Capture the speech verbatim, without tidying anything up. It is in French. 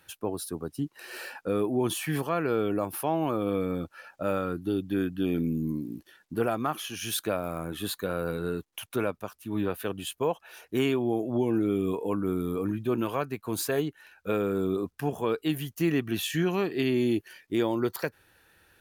sport ostéopathie, euh, où on suivra le, l'enfant euh, euh, de, de, de, de la marche jusqu'à, jusqu'à toute la partie où il va faire du sport, et où, où on, le, on, le, on lui donnera des conseils euh, pour éviter les blessures, et, et on le traite